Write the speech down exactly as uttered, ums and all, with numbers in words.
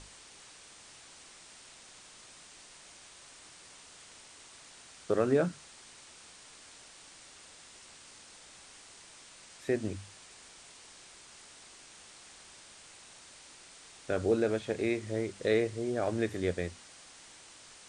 استراليا. سيدني. طب قول لي يا باشا، ايه هي ايه هي عملة اليابان؟